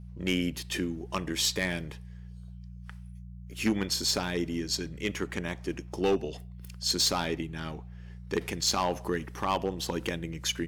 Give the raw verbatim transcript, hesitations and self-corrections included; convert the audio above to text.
need to understand human society as an interconnected global society now that can solve great problems like ending extreme